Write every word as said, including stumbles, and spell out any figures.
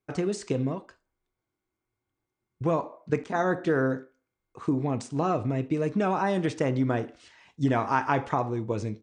Latte with skim milk. Well, the character who wants love might be like, no, I understand you might, you know, I, I probably wasn't